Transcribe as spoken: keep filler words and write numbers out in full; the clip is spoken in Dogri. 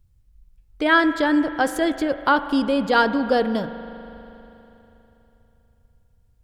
ध्यानचंद असल च हाकी दे जादूगर न।